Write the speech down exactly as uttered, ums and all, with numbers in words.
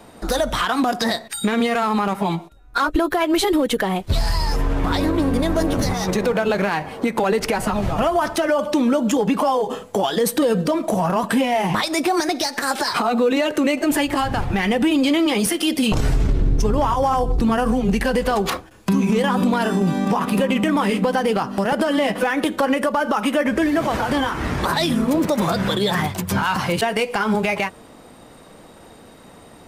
चलो फार्म भरते हैं। मैम ये रहा हमारा फॉर्म। आप लोग का एडमिशन हो चुका है। भाई हम इंजीनियर बन चुके हैं। मुझे तो डर लग रहा है ये कॉलेज कैसा होगा। अरे बच्चा लोग तुम लोग जो भी कहो, कॉलेज तो एकदम कड़क है। भाई देखिए मैंने क्या कहा था। हाँ गोली यार तूने एकदम सही कहा था। मैंने भी इंजीनियरिंग यहीं से की थी। चलो आओ आओ तुम्हारा रूम दिखा देता हूँ। तो ये रहा तुम्हारा रूम, बाकी का डिटेल महेश बता देगा। और दल्ले फैन टिक करने के बाद बाकी का डिटेल इन्हें बता देना। भाई रूम तो बहुत बढ़िया है। हाँ देख काम हो गया क्या।